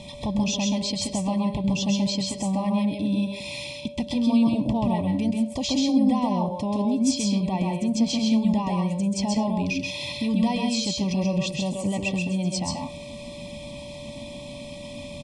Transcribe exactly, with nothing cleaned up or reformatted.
podnoszeniem się, wstawaniem, podnoszeniem się, wstawaniem i, i takim moim uporem, więc to się nie udało, to nic się nie udaje, zdjęcia się nie udają, zdjęcia robisz, nie udaje ci się to, że robisz teraz lepsze zdjęcia.